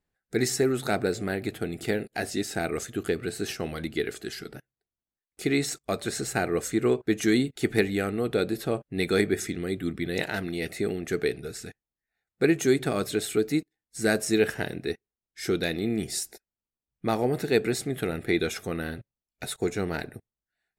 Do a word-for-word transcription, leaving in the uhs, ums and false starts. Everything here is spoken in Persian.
ولی سه روز قبل از مرگ تونی کرن از یه صرافی تو قبرس شمالی گرفته شدن. کریس آدرس صرافی رو به جویی کیپریانو داده تا نگاهی به فیلم‌های دوربینای امنیتی اونجا بندازه. ولی جویی تا آدرس رو دید زد زیر خنده. شدنی نیست. مقامات قبرس میتونن پیداش کنن؟ از کجا معلوم؟